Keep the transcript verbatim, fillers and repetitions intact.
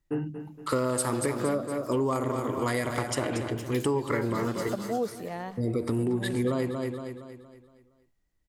ke sampai ke luar layar kaca gitu. Itu keren banget sih. Tembus ya. Sampai tembus, gila itu.